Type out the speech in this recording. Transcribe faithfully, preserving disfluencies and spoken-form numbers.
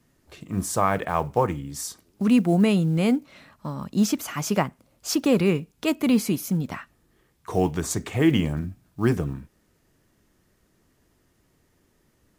inside our bodies. 우리 몸에 있는 어, 이십사 시간 시계를 깨뜨릴 수 있습니다. Called the circadian rhythm.